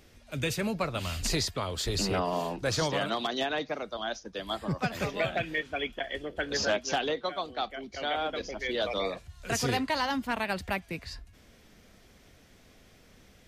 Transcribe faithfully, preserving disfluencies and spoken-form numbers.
Deixem-ho per demà. Sisplau, sí, sí. No, hostia, no, mañana hay que retomar este tema. Con los es bastant més delicte. És bastant més delicte. Chaleco con capucha desafía todo. Recordem que l'Adam fa regals pràctics.